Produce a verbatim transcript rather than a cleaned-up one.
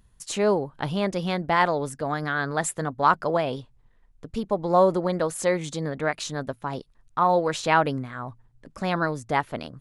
It's true, a hand-to-hand battle was going on less than a block away. The people below the window surged in the direction of the fight. All were shouting now. The clamor was deafening.